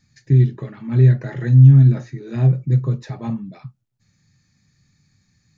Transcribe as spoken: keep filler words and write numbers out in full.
Asistir con Amalia Carreño en la ciudad de Cochabamba.